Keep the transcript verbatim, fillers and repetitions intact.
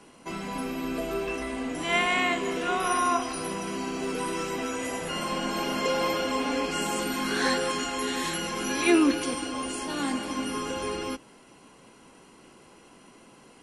Son, beautiful son.